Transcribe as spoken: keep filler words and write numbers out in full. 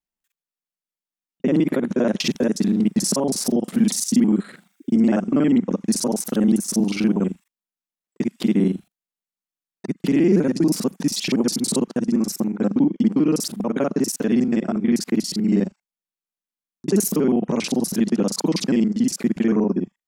Теми, когда читатель не писал слов льстивых и ни одной не подписал страницы лживой. Тыккерей. Тыккерей родился в тысяча восемьсот одиннадцатом году и вырос в богатой старинной английской семье. Детство его прошло среди роскошной индийской природы,